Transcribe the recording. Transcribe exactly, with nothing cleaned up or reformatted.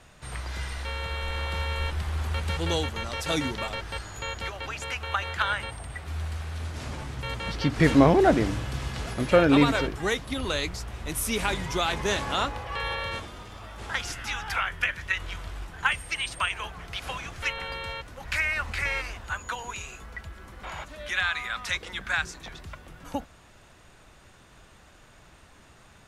Pull over and I'll tell you about it. You're wasting my time. Just keep picking my horn at him. I'm trying to leave it. How about I break your legs and see how you drive then, huh? I still drive better than you. I finished my road before you fit. Okay, okay, I'm going. Get out of here. I'm taking your passengers.